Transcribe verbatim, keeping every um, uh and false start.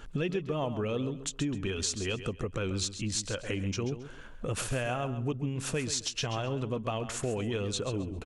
Lady Barbara looked dubiously at the proposed Easter angel, a fair, wooden-faced child of about four years old.